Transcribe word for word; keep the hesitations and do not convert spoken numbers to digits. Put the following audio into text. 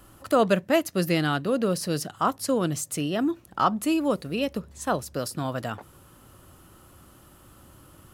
Oktobra pēcpusdienā dodos uz Atsones ciemu, apdzīvotu vietu Salaspils novadā.